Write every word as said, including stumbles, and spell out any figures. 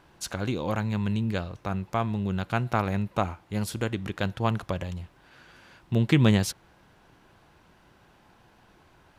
sekali orang yang meninggal tanpa menggunakan talenta yang sudah diberikan Tuhan kepadanya. Mungkin banyak